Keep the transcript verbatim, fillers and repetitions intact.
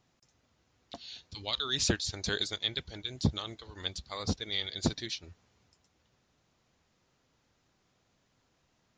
The Water Research Center is an independent, non-government Palestinian institution.